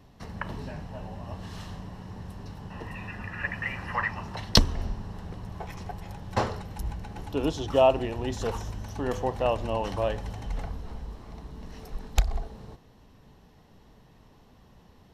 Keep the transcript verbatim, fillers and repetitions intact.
Dude, this has got to be at least a three or four thousand dollar bike.